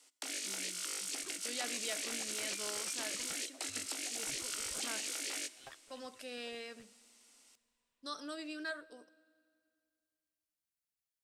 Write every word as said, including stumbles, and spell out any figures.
yo ya vivía con miedo, o sea, como que siento que, o sea, como que no, no viví una,